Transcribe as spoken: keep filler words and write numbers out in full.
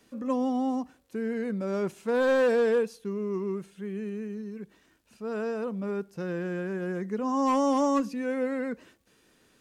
blanc, tu me fais souffrir. Ferme tes grands yeux,